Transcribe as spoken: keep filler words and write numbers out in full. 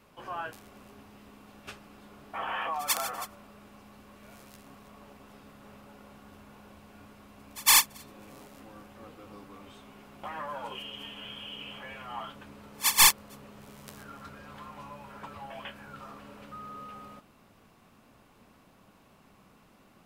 Five. Five.